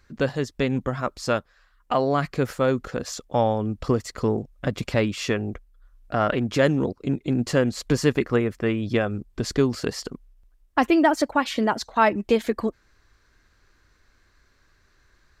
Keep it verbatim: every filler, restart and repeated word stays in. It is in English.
there has been perhaps a, a lack of focus on political education uh, in general, in, in terms specifically of the um, the school system? I think that's a question that's quite difficult.